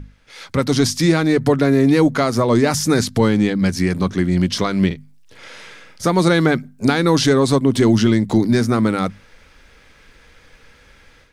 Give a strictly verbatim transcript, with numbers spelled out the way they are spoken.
pretože stíhanie podľa nej neukázalo jasné spojenie medzi jednotlivými členmi. Samozrejme, najnovšie rozhodnutie u Žilinku neznamená